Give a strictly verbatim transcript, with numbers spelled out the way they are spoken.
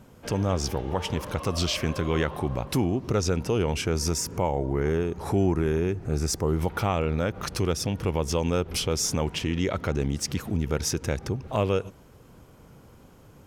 To nazwał właśnie w katedrze świętego Jakuba. Tu prezentują się zespoły, chóry, zespoły wokalne, które są prowadzone przez nauczycieli akademickich uniwersytetu, ale